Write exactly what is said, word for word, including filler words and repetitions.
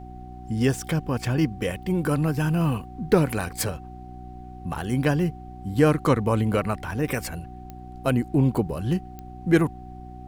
यसका पछाडि ब्याटिङ गर्न जान डर लाग्छ। मालिङ्गाले यर्कर बलिङ गर्न थालेका छन् अनि उनको बलले मेरो